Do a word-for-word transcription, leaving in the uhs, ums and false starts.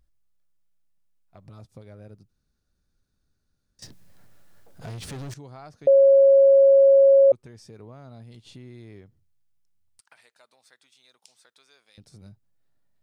Abraço pra galera do... A gente fez um churrasco no terceiro ano, a gente arrecadou um certo dinheiro com certos eventos, né?